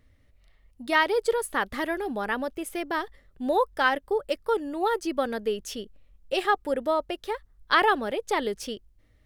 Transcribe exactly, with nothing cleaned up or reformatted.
ଗ୍ୟାରେଜ୍‌ର ସାଧାରଣ ମରାମତି ସେବା ମୋ କାର୍‌କୁ ଏକ ନୂଆ ଜୀବନ ଦେଇଛି, ଏହା ପୂର୍ବ ଅପେକ୍ଷା ଆରାମରେ ଚାଲୁଛି!